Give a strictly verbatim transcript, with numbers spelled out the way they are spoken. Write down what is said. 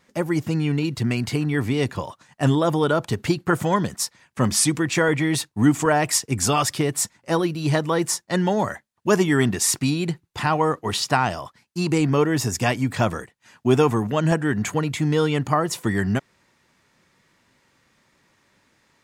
Everything you need to maintain your vehicle and level it up to peak performance, from superchargers, roof racks, exhaust kits, L E D headlights, and more. Whether you're into speed, power, or style, eBay Motors has got you covered. With over one hundred twenty-two million parts for your... No-